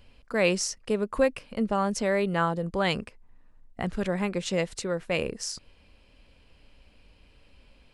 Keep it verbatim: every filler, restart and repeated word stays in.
Grace gave a quick, involuntary nod and blink, and put her handkerchief to her face.